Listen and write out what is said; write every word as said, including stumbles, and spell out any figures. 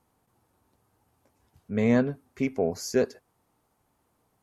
Man, people sit